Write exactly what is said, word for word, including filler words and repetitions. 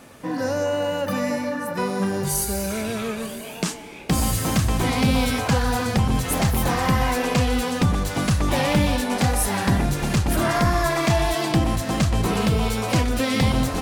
Love is the sun. People start fighting, angels are crying. We can bring